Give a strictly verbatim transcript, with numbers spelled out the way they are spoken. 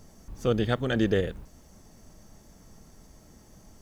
สวัสดีครับคุณอดิเดช